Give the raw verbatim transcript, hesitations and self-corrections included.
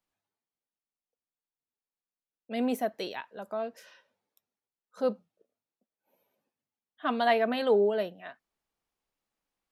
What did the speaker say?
ไม่มีสติอะแล้วก็คือทำอะไรก็ไม่รู้อะไรอย่างเงี้ย